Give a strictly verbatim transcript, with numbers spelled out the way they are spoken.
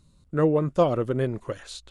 No one thought of an inquest.